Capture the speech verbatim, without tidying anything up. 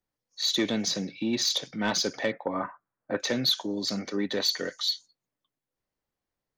Students in East Massapequa attend schools in three districts.